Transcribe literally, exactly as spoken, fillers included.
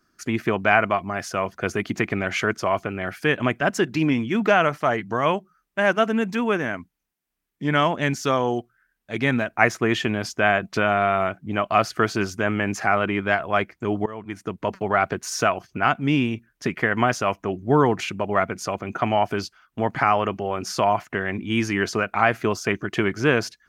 me feel bad about myself because they keep taking their shirts off and they're fit. I'm like, that's a demon you gotta fight, bro. That has nothing to do with him, you know? And so, again, that isolationist, that, uh, you know, us versus them mentality, that like the world needs to bubble wrap itself, not me take care of myself. The world should bubble wrap itself and come off as more palatable and softer and easier so that I feel safer to exist.